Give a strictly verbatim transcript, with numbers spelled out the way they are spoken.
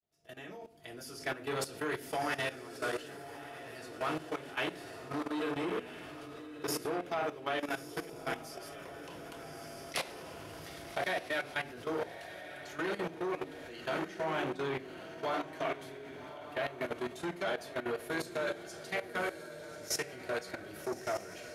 enamel, and this is going to give us a very fine atomization. It has a one point eight millimeter needle. This is all part of the Wagner click and paint system. Okay, now to paint the door. It's really important that you don't try and do one coat. Okay, we're going to do two coats. We're going to do a first coat, it's a tap coat, the second coat's going to be full coverage.